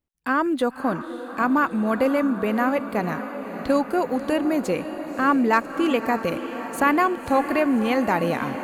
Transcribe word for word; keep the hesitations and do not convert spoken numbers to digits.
ᱟᱢ ᱡᱚᱠᱷᱚᱱ ᱟᱢᱟᱜ ᱢᱚᱰᱮᱞᱮᱢ ᱵᱮᱱᱟᱣᱮᱫ ᱠᱟᱱᱟ, ᱴᱷᱟᱹᱣᱠᱟᱹ ᱩᱛᱟᱹᱨ ᱢᱮ ᱡᱮ ᱟᱢ ᱞᱟᱹᱠᱛᱤ ᱞᱮᱠᱟᱛᱮ ᱥᱟᱱᱟᱢ ᱛᱷᱚᱠ ᱨᱮᱢ ᱧᱮᱞ ᱫᱟᱲᱮᱭᱟᱜᱼᱟ ᱾